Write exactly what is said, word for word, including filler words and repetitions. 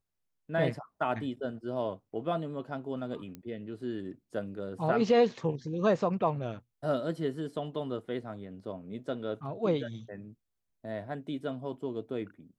那一场大地震之后，我不知道你有没有看过那个影片，就是整个哦一些土石会松动的，呃，而且是松动的非常严重，你整个地震前，哎、哦，和地震后做个对比，